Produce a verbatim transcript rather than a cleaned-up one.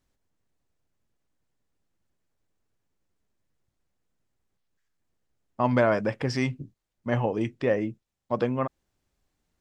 Hombre, la verdad es que sí, me jodiste ahí. No tengo